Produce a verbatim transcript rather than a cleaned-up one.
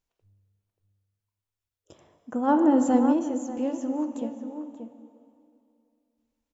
главное за месяц сберзвуки